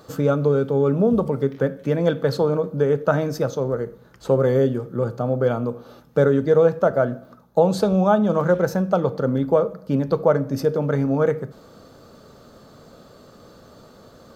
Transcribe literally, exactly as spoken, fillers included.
fiando de todo el mundo porque te, tienen el peso de, de esta agencia sobre, sobre ellos, los estamos velando. Pero yo quiero destacar, once en un año no representan los tres mil quinientos cuarenta y siete hombres y mujeres que